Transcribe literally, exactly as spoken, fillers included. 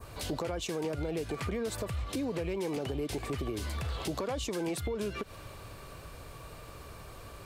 укорачивание однолетних приростов и удаление многолетних ветвей. Укорачивание используют